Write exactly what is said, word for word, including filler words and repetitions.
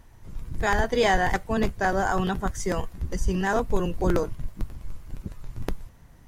Cada tríada está conectada a una facción, designado por un color.